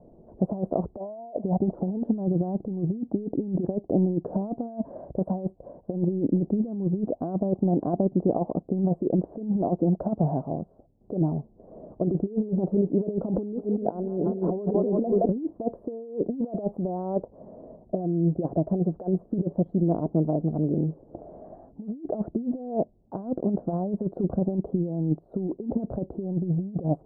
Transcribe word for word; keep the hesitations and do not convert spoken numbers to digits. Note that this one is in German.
Das heißt, auch da, wir hatten es vorhin schon mal gesagt, die Musik geht Ihnen direkt in den Körper. Das heißt, wenn Sie mit dieser Musik arbeiten, dann arbeiten Sie auch aus dem, was Sie empfinden, aus Ihrem Körper heraus. Genau. Und ich lese mich natürlich über den Komponisten an, ich schaue vielleicht Briefwechsel über das Werk. Ähm, ja, da kann ich auf ganz viele verschiedene Arten und Weisen rangehen. Musik auf diese Art und Weise zu präsentieren, zu interpretieren, wie Sie das